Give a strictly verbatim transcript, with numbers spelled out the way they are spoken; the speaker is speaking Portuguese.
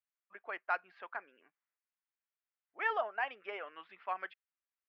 coitado em seu caminho. Willow Nightingale nos informa de